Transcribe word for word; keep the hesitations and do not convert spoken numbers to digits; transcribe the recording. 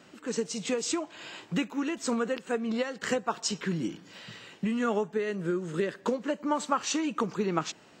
que cette situation découlait de son modèle familial très particulier. L'Union européenne veut ouvrir complètement ce marché, y compris les marchés